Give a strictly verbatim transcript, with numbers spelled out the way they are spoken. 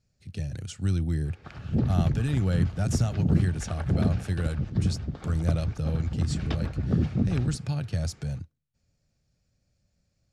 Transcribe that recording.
again. It was really weird. Uh, but anyway, that's not what we're here to talk about. Figured I'd just bring that up, though, in case you were like, hey, where's the podcast been?